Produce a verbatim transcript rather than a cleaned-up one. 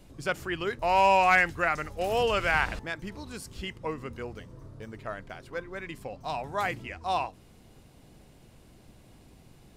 Is that free loot? Oh, I am grabbing all of that. Man, people just keep overbuilding in the current patch. Where, where did he fall? Oh, right here. Oh.